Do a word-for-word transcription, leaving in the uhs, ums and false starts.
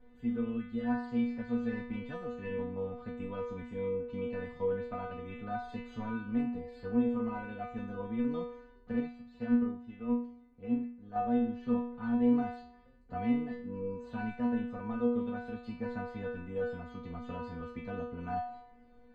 Ha habido ya seis casos de pinchazos que tienen como objetivo la subición química de jóvenes para agredirlas sexualmente. Según informa la delegación del gobierno, tres se han producido en la Vall d'Uixó. Además, también Sanitat ha informado que otras tres chicas han sido atendidas en las últimas horas en el hospital La Plana